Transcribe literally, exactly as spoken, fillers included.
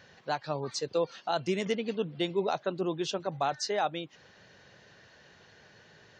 রাখা হচ্ছে। তো দিনে দিনে কিন্তু ডেঙ্গু আক্রান্ত রোগীর সংখ্যা বাড়ছে। আমি